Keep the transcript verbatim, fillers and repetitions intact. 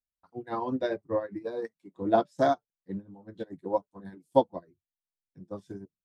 una onda de probabilidades que colapsa en el momento en el que vos pones el foco ahí. Entonces,